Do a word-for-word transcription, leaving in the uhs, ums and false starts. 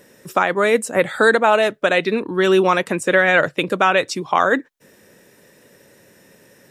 fibroids. I'd heard about it, but I didn't really want to consider it or think about it too hard.